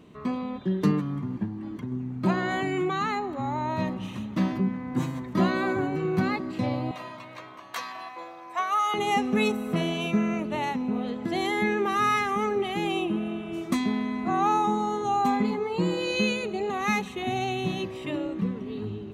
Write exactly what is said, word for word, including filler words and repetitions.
Everything that was in my own name. Oh Lord, in me did I shake sugar.